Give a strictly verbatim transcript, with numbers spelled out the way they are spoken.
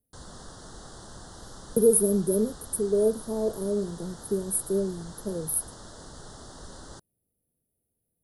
It is endemic to Lord Howe Island off the Australian coast.